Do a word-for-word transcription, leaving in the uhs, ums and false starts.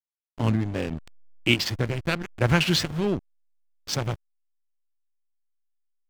en lui-même. Et c'est un véritable lavage de cerveau. Ça va